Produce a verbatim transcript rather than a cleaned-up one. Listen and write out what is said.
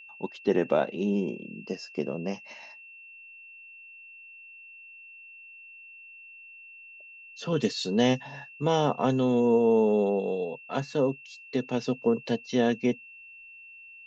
起きてればいいんですけどね。そうですね。まあ、あのー朝起きてパソコン立ち上げ